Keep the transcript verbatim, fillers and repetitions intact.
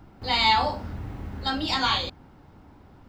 แล้วแล้วมีอะไร